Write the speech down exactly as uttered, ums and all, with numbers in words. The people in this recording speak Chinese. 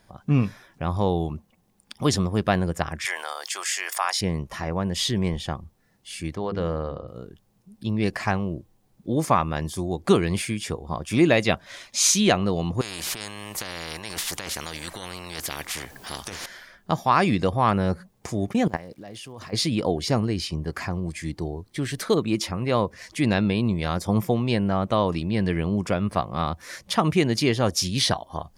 啊。嗯，然后为什么会办那个杂志呢？就是发现台湾的市面上许多的音乐刊物无法满足我个人需求哈。举例来讲，西洋的我们会先在那个时代想到余光音乐杂志哈。对。那华语的话呢，普遍来来说还是以偶像类型的刊物居多，就是特别强调俊男美女啊，从封面啊到里面的人物专访啊，唱片的介绍极少哈。